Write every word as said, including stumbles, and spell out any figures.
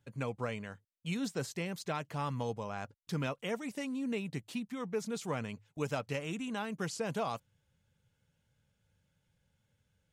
No-brainer. Use the Stamps dot com mobile app to mail everything you need to keep your business running with up to eighty-nine percent off